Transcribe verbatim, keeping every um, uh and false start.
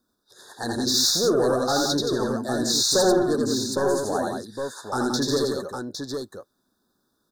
And he swore unto him and sold him his birthright unto Jacob. Unto Jacob.